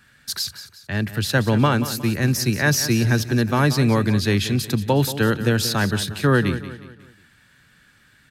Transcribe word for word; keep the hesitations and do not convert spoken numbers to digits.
And for several months, the N C S C has been advising organizations to bolster their cybersecurity.